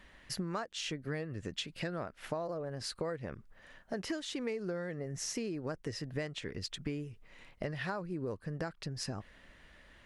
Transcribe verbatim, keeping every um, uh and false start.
is much chagrined that she cannot follow and escort him, until she may learn and see what this adventure is to be, and how he will conduct himself.